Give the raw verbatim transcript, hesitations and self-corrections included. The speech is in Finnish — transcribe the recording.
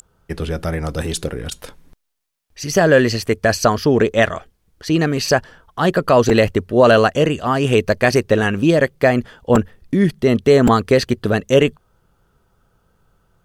mielenkiintoisia tarinoita historiasta. Sisällöllisesti tässä on suuri ero. Siinä missä aikakausilehtipuolella eri aiheita käsitellään vierekkäin, on yhteen teemaan keskittyvän eri